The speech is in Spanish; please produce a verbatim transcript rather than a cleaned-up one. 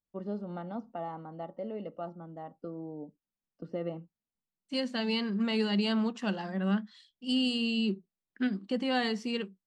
recursos humanos para mandártelo y le puedas mandar tu, tu C V. Sí, está bien, me ayudaría mucho, la verdad. Y, ¿qué te iba a decir?